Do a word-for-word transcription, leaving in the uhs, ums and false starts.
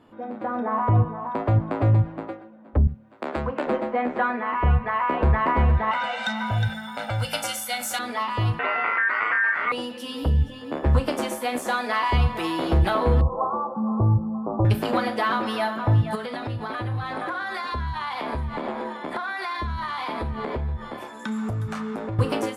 Dance all night. We can just dance all night, night, night, night. We can just dance all night. We can just dance all night, babe. No. If you wanna dial me up, put it on me one to one all night, all night. We can just